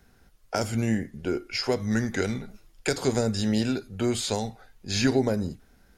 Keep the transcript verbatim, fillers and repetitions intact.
Avenue de Schwabmünken, quatre-vingt-dix mille deux cents Giromagny